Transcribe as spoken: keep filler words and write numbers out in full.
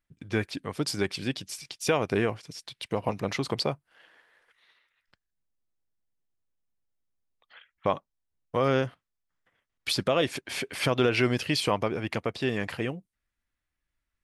Des acti- En fait, c'est des activités qui te, qui te servent d'ailleurs. Ça, c'est- Tu peux apprendre plein de choses comme ça. Enfin, ouais, ouais. Puis c'est pareil, f- f- faire de la géométrie sur un pa- avec un papier et un crayon,